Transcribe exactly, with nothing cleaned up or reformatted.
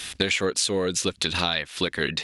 Their short swords lifted high flickered.